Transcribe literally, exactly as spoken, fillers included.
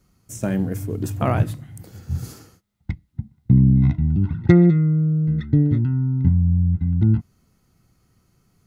Same riff at this point. All right.